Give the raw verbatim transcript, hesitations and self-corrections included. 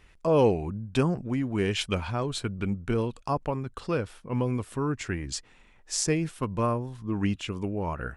Oh, don't we wish the house had been built up on the cliff among the fir trees, safe above the reach of the water.